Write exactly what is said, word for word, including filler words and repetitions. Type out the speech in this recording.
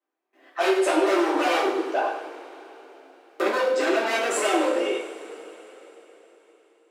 हा एक चांगला उघाडा होता. जनमानसामध्ये